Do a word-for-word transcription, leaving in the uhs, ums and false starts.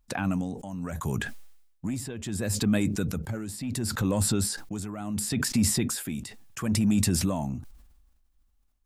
animal on record. Researchers estimate that the Perucetus colossus was around sixty-six feet, twenty meters long,